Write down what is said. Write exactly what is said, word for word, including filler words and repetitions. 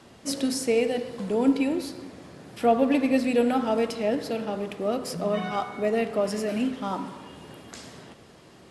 To say that don't use, probably because we don't know how it helps or how it works or how, whether it causes any harm.